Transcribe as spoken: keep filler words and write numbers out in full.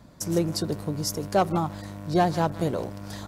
linked to the Kogi State Governor, Yahya Bello.